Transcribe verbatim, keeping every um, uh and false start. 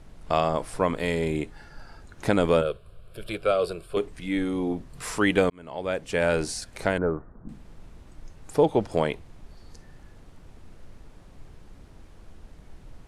uh, from a kind of a fifty thousand foot view, freedom and all that jazz kind of focal point.